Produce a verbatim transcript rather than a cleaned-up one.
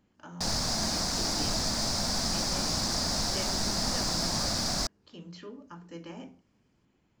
uh, and then the recruiter came through after that.